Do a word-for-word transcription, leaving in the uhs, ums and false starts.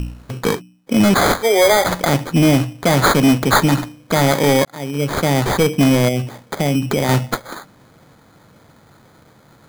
Den är svårast att möta så mycket smärta, och alldeles särskilt när jag tänker att